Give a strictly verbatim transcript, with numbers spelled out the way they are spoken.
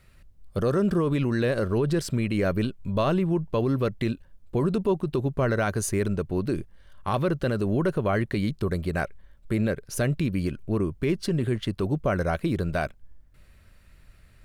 ரொறொன்ரோவில் உள்ள ரோஜர்ஸ் மீடியாவில் பாலிவுட் பவுல்வர்டில் பொழுதுபோக்கு தொகுப்பாளராக சேர்ந்தபோது அவர் தனது ஊடக வாழ்க்கையைத் தொடங்கினார், பின்னர் சன் டிவியில் ஒரு பேச்சு நிகழ்ச்சி தொகுப்பாளராக இருந்தார்.